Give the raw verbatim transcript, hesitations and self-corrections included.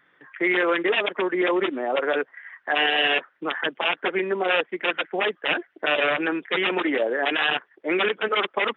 செய்ய வேண்டியது அவர்களுடைய உரிமை. அவர்கள் பார்த்த பின்னும் அதை சீக்கிரத்தை துவைத்த ஒன்றும் செய்ய முடியாது. ஆனா எங்களுக்கு ஒரு பொறுப்பு